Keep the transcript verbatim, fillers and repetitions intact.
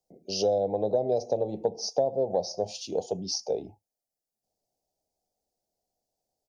że monogamia stanowi podstawę własności osobistej.